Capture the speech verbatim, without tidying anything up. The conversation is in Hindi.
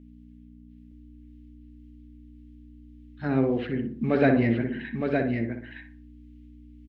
हाँ वो फिर मजा नहीं आएगा, मजा नहीं आएगा।